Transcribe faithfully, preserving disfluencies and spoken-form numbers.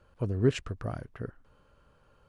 of the rich proprietor.